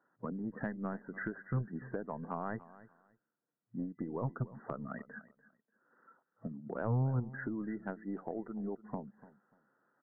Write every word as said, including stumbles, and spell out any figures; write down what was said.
When he came nigh Sir Tristram, he said on high, Ye be welcome, Sir Knight, and well and truly has ye holden your promise,